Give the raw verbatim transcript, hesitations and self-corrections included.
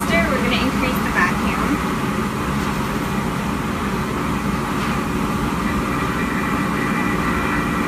We're going to increase the vacuum.